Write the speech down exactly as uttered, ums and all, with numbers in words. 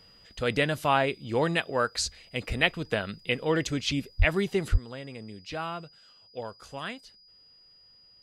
to identify your networks and connect with them in order to achieve everything from landing a new job or client